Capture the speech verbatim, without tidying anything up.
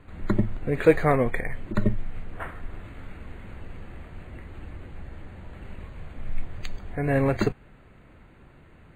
and click on OK. And then let's